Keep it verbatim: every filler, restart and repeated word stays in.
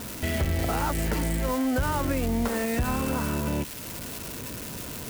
Ako som na vine ja.